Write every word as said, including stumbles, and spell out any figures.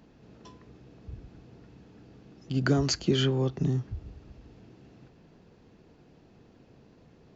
гигантские животные